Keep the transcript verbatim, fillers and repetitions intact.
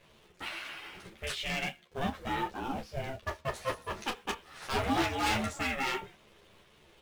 Appreciate it. Love that also. I really like to say that.